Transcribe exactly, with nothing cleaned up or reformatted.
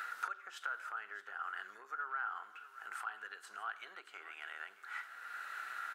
Put your stud finder down and move it around and find that it's not indicating anything.